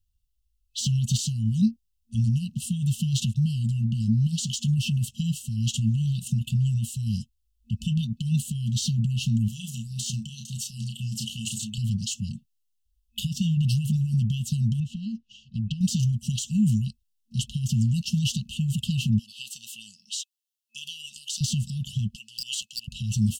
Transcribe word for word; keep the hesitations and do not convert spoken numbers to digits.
Sorry to say, Will, on the night before the first of May there will be a mass extinguishing of hayfires to roll up from the communal fire. The public bonfire the celebration of everyone so badly trying to get closer together this way. Cattle will be driven around the daytime bonfire, and dancers will cross over it as part of the ritualistic purification by lighting the flames. Other and excessive alcohol probably also play a part in the